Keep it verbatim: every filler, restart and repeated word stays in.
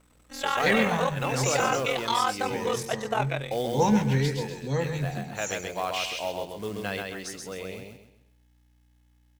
And also, I don't know if the only having watched all of Moon Knight recently.